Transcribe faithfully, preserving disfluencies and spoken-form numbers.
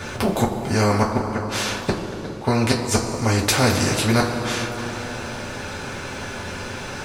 huko ya kuongeza mahitaji ya kibinadamu.